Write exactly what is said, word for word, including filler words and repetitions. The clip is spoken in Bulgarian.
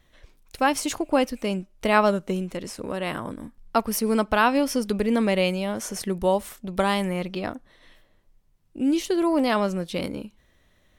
Това е всичко, което те, трябва да те интересува реално. Ако си го направил с добри намерения, с любов, добра енергия, нищо друго няма значение.